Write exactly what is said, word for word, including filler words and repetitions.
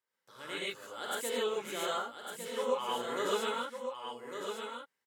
ताणें खरेंच केलो पुजा? तो आवडलो जाणा, तो आवडलो जाणा.